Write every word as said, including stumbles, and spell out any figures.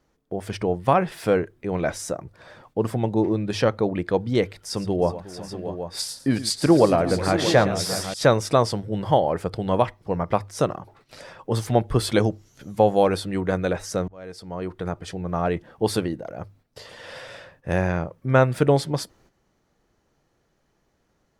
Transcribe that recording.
och förstå varför är hon ledsen. Och då får man gå och undersöka olika objekt som då, som då utstrålar den här käns- känslan som hon har för att hon har varit på de här platserna. Och så får man pussla ihop vad var det som gjorde henne ledsen, vad är det som har gjort den här personen arg och så vidare. Eh, men för de som har